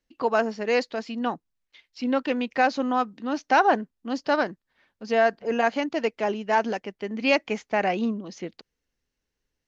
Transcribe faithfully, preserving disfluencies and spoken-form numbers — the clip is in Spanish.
vas a hacer esto, así no, sino que en mi caso no, hab- no estaban, no estaban. O sea, la gente de calidad, la que tendría que estar ahí, ¿no es cierto?